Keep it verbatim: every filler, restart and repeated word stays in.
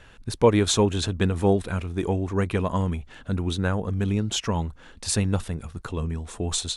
This body of soldiers had been evolved out of the old regular army and was now a million strong, to say nothing of the colonial forces.